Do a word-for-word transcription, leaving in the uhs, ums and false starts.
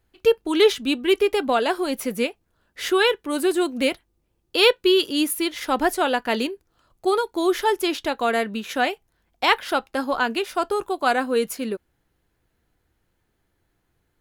একটি পুলিশ বিবৃতিতে বলা হয়েছে যে শোয়ের প্রযোজকদের এপিইসির সভা চলাকালীন কোনও কৌশল চেষ্টা করার বিষয়ে এক সপ্তাহ আগে সতর্ক করা হয়েছিল।